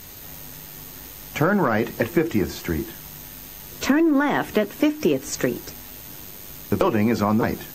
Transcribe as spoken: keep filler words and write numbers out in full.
Turn right at fiftieth Street. Turn left at fiftieth Street. The building is on the right.